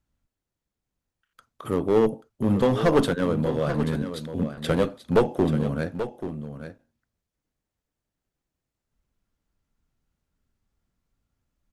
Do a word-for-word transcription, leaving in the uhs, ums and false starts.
그리고 운동하고 저녁을 먹어 아니면 저녁을 먹어 아니면 저녁 먹고 운동을 해? 먹고 운동을 해?